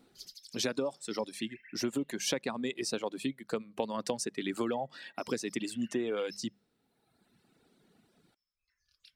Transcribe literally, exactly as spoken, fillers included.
J'adore ce genre de figue. Je veux que chaque armée ait ce genre de figue, comme pendant un temps c'était les volants, après ça a été les unités euh, type